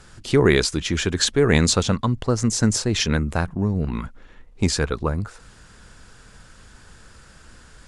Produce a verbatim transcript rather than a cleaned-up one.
"Curious that you should experience such an unpleasant sensation in that room," he said at length.